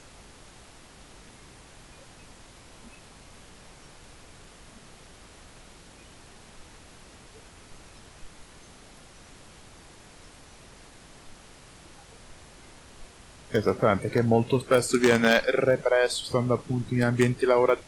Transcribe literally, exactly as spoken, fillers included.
Esattamente, che molto spesso viene represso stando appunto in ambienti lavorativi